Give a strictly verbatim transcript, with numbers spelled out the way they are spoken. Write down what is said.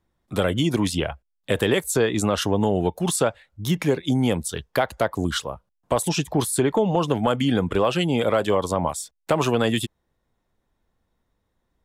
Дорогие друзья, это лекция из нашего нового курса «Гитлер и немцы. Как так вышло?». Послушать курс целиком можно в мобильном приложении «Радио Арзамас». Там же вы найдете